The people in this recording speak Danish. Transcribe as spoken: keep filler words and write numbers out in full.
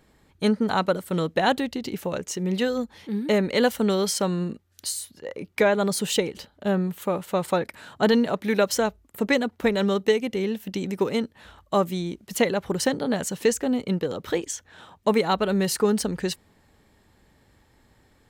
enten arbejder for noget bæredygtigt i forhold til miljøet, mm. øhm, eller for noget, som gør et eller andet socialt øhm, for, for folk. Og den og Blue Lobster forbinder på en eller anden måde begge dele, fordi vi går ind, og vi betaler producenterne, altså fiskerne, en bedre pris, og vi arbejder med skånsom kyst.